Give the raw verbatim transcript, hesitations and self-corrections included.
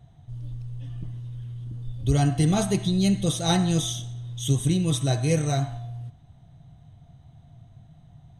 Durante más de quinientos años sufrimos la guerra